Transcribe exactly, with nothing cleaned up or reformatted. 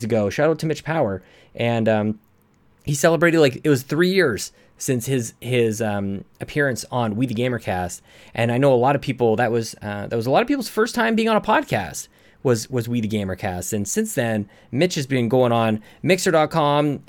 ago. Shout out to Mitch Power. And um, he celebrated, like, it was three years since his his um, appearance on We the Gamercast. And I know a lot of people, that was uh, that was a lot of people's first time being on a podcast was was We the Gamercast. And since then, Mitch has been going on Mixer dot com,